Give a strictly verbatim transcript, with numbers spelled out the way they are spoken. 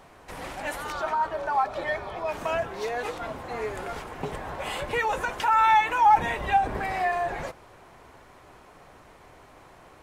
Mister Shimon, know I care too much. Yes, you did. He was a kind-hearted young man.